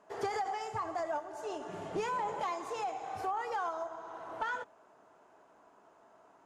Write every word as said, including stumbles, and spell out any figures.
觉得非常的荣幸，也很感谢所有帮。